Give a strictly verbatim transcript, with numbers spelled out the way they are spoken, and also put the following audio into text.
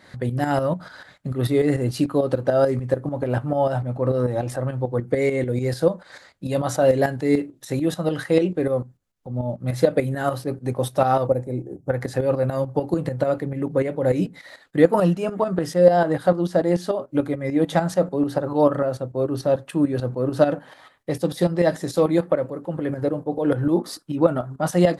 peinado. Inclusive desde chico trataba de imitar como que las modas, me acuerdo de alzarme un poco el pelo y eso. Y ya más adelante seguí usando el gel, pero como me hacía peinados de, de costado para que, para que se vea ordenado un poco, intentaba que mi look vaya por ahí. Pero ya con el tiempo empecé a dejar de usar eso, lo que me dio chance a poder usar gorras, a poder usar chullos, a poder usar esta opción de accesorios para poder complementar un poco los looks. Y bueno, más allá